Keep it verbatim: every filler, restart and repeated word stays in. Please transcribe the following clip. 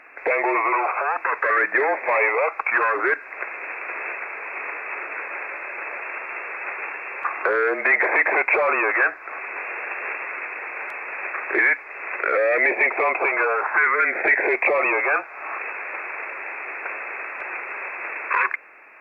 Tango zero four, Papa Radio, five up, you have it. Ending six, Charlie again. Is it? Uh, missing something, uh, seven, six, Charlie again.